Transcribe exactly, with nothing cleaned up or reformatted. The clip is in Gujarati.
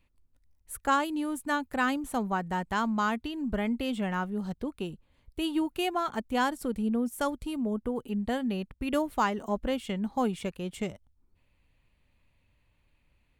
સ્કાય ન્યૂઝના ક્રાઇમ સંવાદદાતા માર્ટિન બ્રન્ટે જણાવ્યુંં હતું કે, તે યુકેમાં અત્યાર સુધીનું સૌથી મોટું ઈન્ટરનેટ પીડોફાઇલ ઓપરેશન હોઈ શકે છે.